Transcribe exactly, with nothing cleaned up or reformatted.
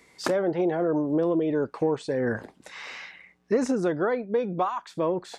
seventeen hundred millimeter Corsair. This is a great big box, folks.